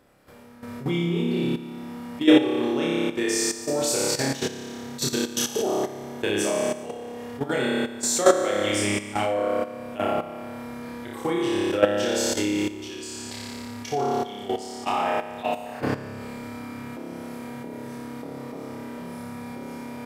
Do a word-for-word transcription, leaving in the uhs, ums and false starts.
We need to be able to relate this force of tension to the torque that is on the pole. We're going to start by using our uh, equation that I just gave, which is torque equals I off.